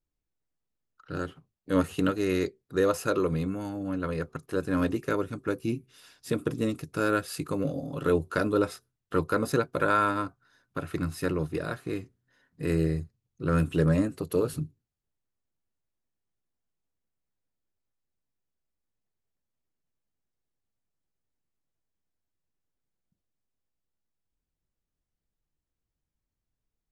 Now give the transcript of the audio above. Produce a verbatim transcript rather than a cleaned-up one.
Claro. Me imagino que debe pasar lo mismo en la mayor parte de Latinoamérica, por ejemplo, aquí siempre tienen que estar así como rebuscándolas, rebuscándoselas para, para financiar los viajes, eh, los implementos, todo eso.